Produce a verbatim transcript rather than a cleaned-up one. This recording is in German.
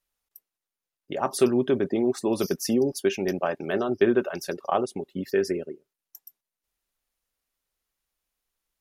Die absolute, bedingungslose Beziehung zwischen den beiden Männern bildet ein zentrales Motiv der Serie.